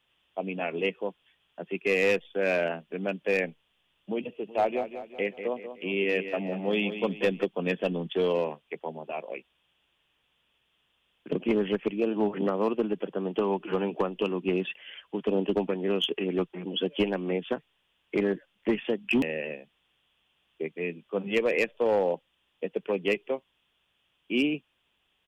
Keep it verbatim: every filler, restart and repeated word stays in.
caminar lejos. Así que es uh, realmente muy necesario esto y estamos muy contentos con ese anuncio que podemos dar hoy. Lo que refería el gobernador del departamento de Boquerón en cuanto a lo que es justamente, compañeros, eh, lo que vemos aquí en la mesa, el desayuno eh, que, que conlleva esto, este proyecto, y